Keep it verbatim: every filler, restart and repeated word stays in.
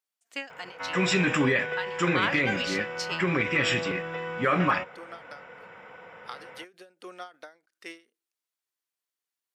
衷心的祝愿中美电影节、中美电视节圆满。